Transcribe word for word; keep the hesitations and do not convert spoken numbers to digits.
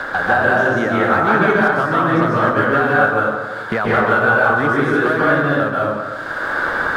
That is, yeah, I knew that was coming, I remember that, but yeah, well, the, the, the, the, the, the, the, the, the,